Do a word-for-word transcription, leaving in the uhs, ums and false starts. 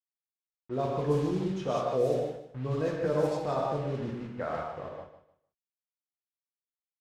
La pronuncia O non è però stata modificata.